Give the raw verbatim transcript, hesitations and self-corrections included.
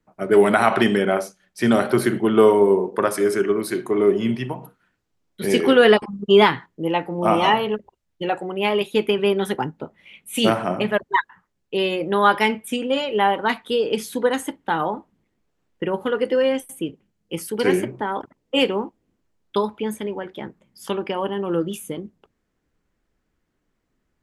de buenas a primeras, si no es tu círculo, por así decirlo, tu círculo íntimo. Tu círculo Eh, de la comunidad, de la comunidad de, ajá, lo- de la comunidad L G T B, no sé cuánto. Sí, es ajá, verdad. Eh, no, acá en Chile la verdad es que es súper aceptado, pero ojo lo que te voy a decir, es súper sí, aceptado, pero todos piensan igual que antes, solo que ahora no lo dicen